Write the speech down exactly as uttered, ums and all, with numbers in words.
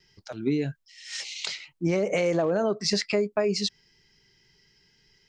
tal vía. Y eh, la buena noticia es que hay países